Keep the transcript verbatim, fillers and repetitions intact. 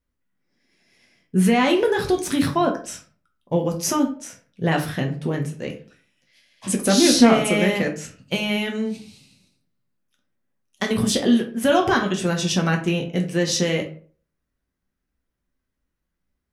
זה האם אנחנו צריכות או רוצות להבחן את Wednesday. זה קצת מיותר, צודקת. אני חושב, זה לא פעם הראשונה ששמעתי את זה ש...